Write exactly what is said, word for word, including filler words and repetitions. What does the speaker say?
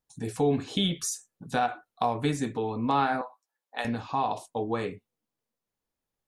They form heaps that are visible a mile and a half away.